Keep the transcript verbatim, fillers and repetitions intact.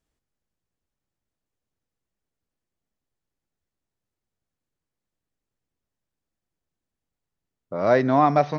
Ay, no, ambas son